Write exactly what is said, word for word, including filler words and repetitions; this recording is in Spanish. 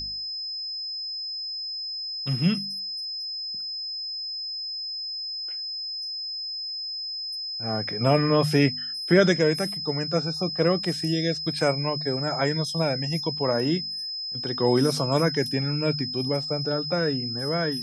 Ujú. Ah, ok. No, no, no, sí. Fíjate que ahorita que comentas eso, creo que sí llegué a escuchar, ¿no? Que una, hay una zona de México por ahí, entre Coahuila y Sonora, que tienen una altitud bastante alta y neva y